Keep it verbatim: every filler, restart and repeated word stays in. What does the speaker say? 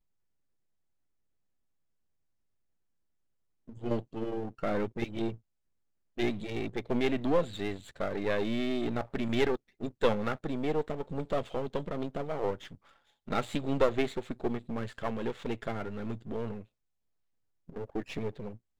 Voltou, cara, eu peguei. Peguei, pe- comi ele duas vezes, cara. E aí, na primeira, eu- então, na primeira eu tava com muita fome, então pra mim tava ótimo. Na segunda vez que eu fui comer com mais calma ali, eu falei, cara, não é muito bom, não. Não curti muito, não.